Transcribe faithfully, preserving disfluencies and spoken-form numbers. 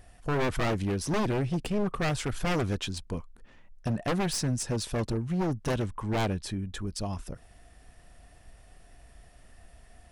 Four or five years later, he came across Rafalovich's book, and ever since has felt a real debt of gratitude to its author.